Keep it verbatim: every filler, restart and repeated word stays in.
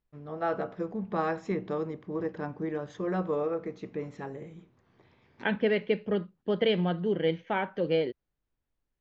Non ha da preoccuparsi e torni pure tranquillo al suo lavoro che ci pensa lei. Anche perché pro- potremmo addurre il fatto che